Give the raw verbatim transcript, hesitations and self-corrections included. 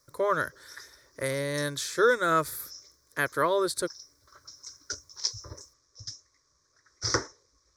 the corner. And sure enough, after all this took